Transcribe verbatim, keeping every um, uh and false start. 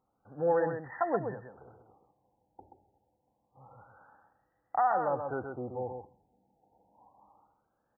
more intelligently. I love church people.